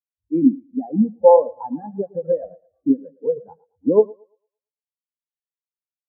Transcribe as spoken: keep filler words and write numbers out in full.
Y de ahí por Anadia Ferrer. Y recuerda, yo